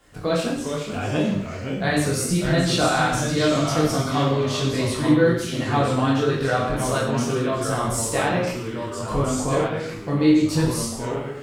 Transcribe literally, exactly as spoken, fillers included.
The questions? Questions. Alright, so Steve Henshaw asks, do you have any tips on convolution-based reverbs and how to modulate their output slightly so they don't sound static, quote unquote, or maybe tips